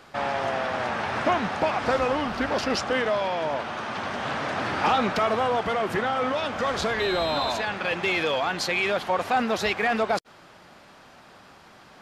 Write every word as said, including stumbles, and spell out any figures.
Empate en el último suspiro. Han tardado, pero al final lo han conseguido. No se han rendido, han seguido esforzándose y creando ocasiones.